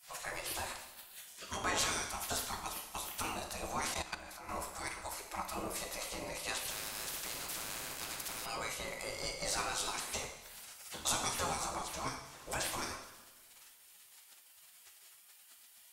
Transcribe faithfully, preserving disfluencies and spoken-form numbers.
Obejrzymy to w sprawie od strony tej właśnie elektronów, kwarków i protonów i tych innych jeszcze spinów elektronów i, i, i zależności. Zobaczyła, zobaczyła. Weźmy.